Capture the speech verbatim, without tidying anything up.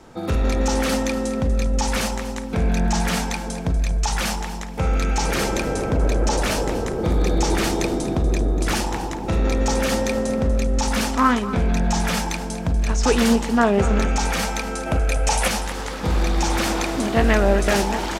Fine. That's what you need to know, isn't it? I don't know where we're going next.